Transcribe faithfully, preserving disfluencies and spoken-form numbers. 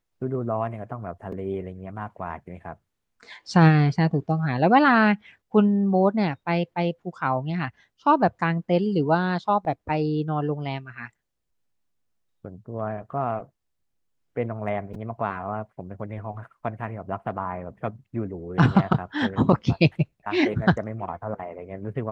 ฤดูร้อนเนี่ยก็ต้องแบบทะเลอะไรเงี้ยมากกว่าใช่ไหมครับใช่ใช่ถูกต้องค่ะแล้วเวลาคุณโบ๊ทเนี่ยไปไปภูเขาเนี่ยค่ะชอบแบบกางเต็นท์หรือว่าชอบแบบไปนอนโรงแรมอะค่ะส่วนตัวก็เป็นโรงแรมอย่างนี้มากกว่าเพราะว่าผมเป็นคนที่ค่อนค่อนข้างที่แบบรักสบายแบบชอบอยู่หรูอย่างเงี้ยครับคือ โอเค กางเต็นท์น่าจะไม่เหมาะเท่าไหร่อะไรเงี้ยรู้สึก